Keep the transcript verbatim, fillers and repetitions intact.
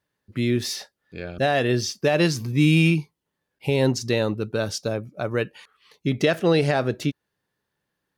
abuse. Yeah. That is that is the hands down the best I've I've read. You definitely have a teacher